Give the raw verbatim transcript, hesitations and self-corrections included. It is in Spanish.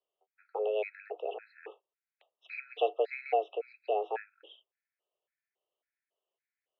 muchas personas que ya saben.